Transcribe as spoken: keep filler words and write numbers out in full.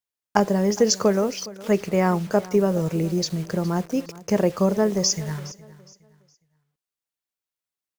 A través dels colors recreà un captivador lirisme cromàtic que recorda el de Cézanne.